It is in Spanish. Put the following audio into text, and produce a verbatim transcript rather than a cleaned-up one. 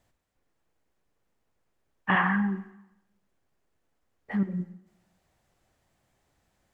Ah, también.